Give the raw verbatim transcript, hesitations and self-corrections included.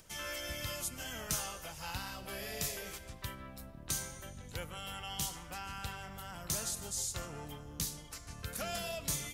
Prisoner of the highway, driven on by my restless soul. Call me